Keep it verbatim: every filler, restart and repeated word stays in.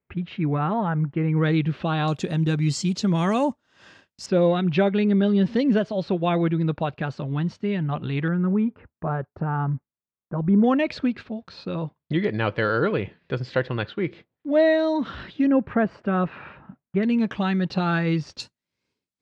peachy well. I'm getting ready to fly out to M W C tomorrow. So I'm juggling a million things. That's also why we're doing the podcast on Wednesday and not later in the week. But um, there'll be more next week, folks. So you're getting out there early. It doesn't start till next week. Well, you know, press stuff, getting acclimatized.